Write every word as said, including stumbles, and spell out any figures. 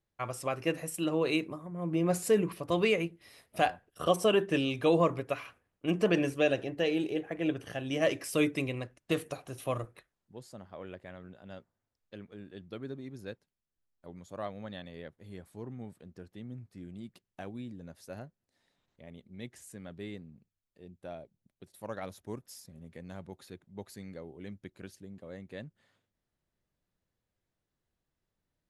آه، بس بعد كده تحس اللي هو ايه، ما هم بيمثلوا فطبيعي، اه. فخسرت الجوهر بتاعها. انت بالنسبه لك انت ايه ايه الحاجه اللي بتخليها اكسايتنج انك تفتح تتفرج؟ بص انا هقول لك، انا انا الدبليو دبليو اي بالذات، او المصارعه عموما، يعني هي هي فورم اوف انترتينمنت يونيك قوي لنفسها. يعني ميكس ما بين انت بتتفرج على سبورتس، يعني كانها بوكس بوكسنج او اولمبيك ريسلينج او ايا كان،